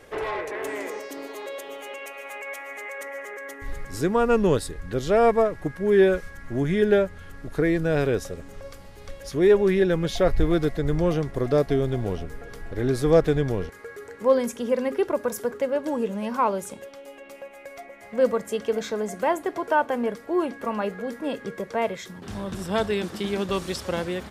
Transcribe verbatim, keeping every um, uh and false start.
Зима на носі. Держава купує вугілля України-агресора. Своє вугілля ми з шахти видати не можемо, продати його не можемо, реалізувати не можемо. Волинські гірники про перспективи вугільної галузі. Виборці, які лишились без депутата, міркують про майбутнє і теперішнє. От, згадуємо ті його добрі справи, як